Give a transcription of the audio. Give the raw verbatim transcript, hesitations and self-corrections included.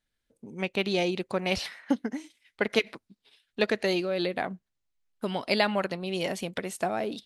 me quería ir con él, porque p- lo que te digo, él era como el amor de mi vida, siempre estaba ahí.